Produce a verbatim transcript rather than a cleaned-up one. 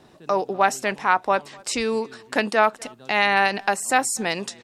Western Papua to conduct an assessment